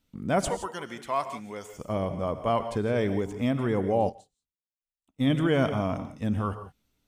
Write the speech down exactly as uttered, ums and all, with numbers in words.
That's what we're going to be talking with uh, about today with Andrea Waltz. Andrea, uh, in her